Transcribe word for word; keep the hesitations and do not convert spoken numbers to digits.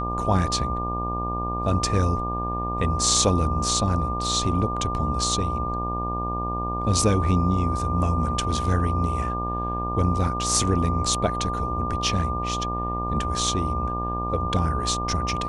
quieting, until, in sullen silence, he looked upon the scene, as though he knew the moment was very near when that thrilling spectacle would be changed into a scene of direst tragedy.